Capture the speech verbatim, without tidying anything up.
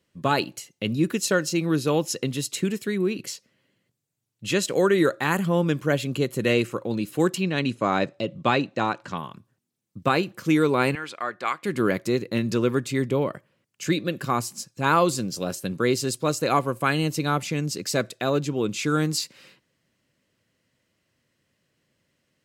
bite, and you could start seeing results in just two to three weeks. Just order your at-home impression kit today for only fourteen ninety-five at Byte dot com. Byte clear aligners are doctor-directed and delivered to your door. Treatment costs thousands less than braces, plus they offer financing options, accept eligible insurance.